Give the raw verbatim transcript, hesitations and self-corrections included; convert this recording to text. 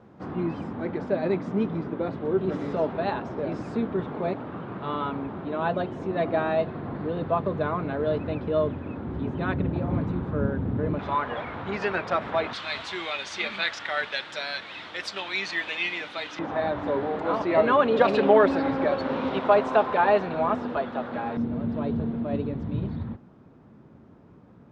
He's, like I said, I think sneaky's the best word for him. He's so fast. Yeah. He's super quick. Um, you know, I'd like to see that guy really buckle down, and I really think he'll he's not going to be oh and two for very much longer. He's in a tough fight tonight too on a C F X card that uh, it's no easier than any of the fights he's had. So we'll, we'll no, see how no, he, Justin he, Morrison he's got. He fights tough guys, and he wants to fight tough guys. You know, that's why he took the fight against me.